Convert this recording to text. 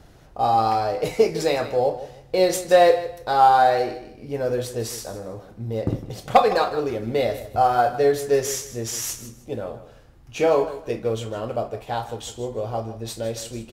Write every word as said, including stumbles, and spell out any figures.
uh, example is that, uh, you know, there's this, I don't know, myth. It's probably not really a myth. Uh, there's this, this, you know, joke that goes around about the Catholic schoolgirl, how this nice, sweet